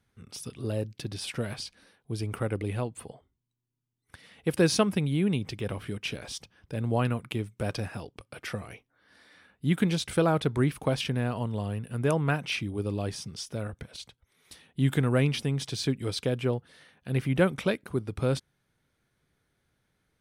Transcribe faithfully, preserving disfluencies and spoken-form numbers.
that led to distress was incredibly helpful. If there's something you need to get off your chest, then why not give BetterHelp a try? You can just fill out a brief questionnaire online and they'll match you with a licensed therapist. You can arrange things to suit your schedule, and if you don't click with the person